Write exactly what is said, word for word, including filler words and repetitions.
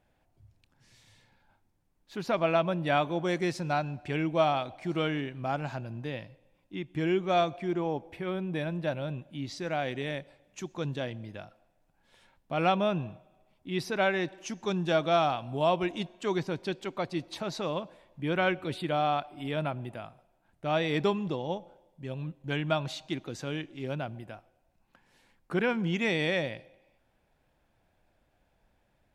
술사 발람은 야고보에게서 난 별과 규를 말하는데 이 별과 규로 표현되는 자는 이스라엘의 주권자입니다. 발람은 이스라엘의 주권자가 모압을 이쪽에서 저쪽까지 쳐서 멸할 것이라 예언합니다. 다의 에돔도 멸망시킬 것을 예언합니다. 그런 미래에